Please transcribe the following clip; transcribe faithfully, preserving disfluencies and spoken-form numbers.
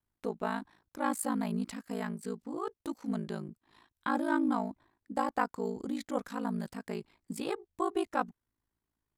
लेपटपआ crush जानायनि थाखाय आं जोबोद दुखु मोनदों आरो आंनाव डाटाखौ रिस्ट'र खालामनो थाखाय जेबो बेकआप।